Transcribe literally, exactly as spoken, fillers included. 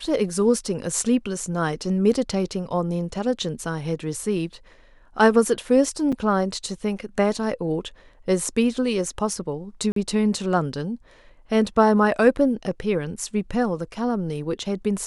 After exhausting a sleepless night and meditating on the intelligence I had received, I was at first inclined to think that I ought, as speedily as possible, to return to London, and by my open appearance repel the calumny which had been